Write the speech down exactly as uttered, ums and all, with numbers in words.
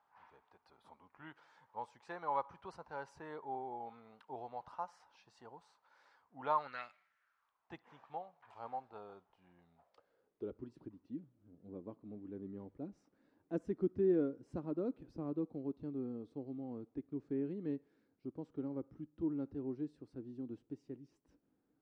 vous avez peut-être sans doute lu, grand succès, mais on va plutôt s'intéresser au, au roman Traces chez Syros, où là on a techniquement vraiment de, du, de la police prédictive. On va voir comment vous l'avez mis en place. À ses côtés, euh, Sarah Doc. Sarah Doc, on retient de son roman euh, Techno-Féerie, mais je pense que là on va plutôt l'interroger sur sa vision de spécialiste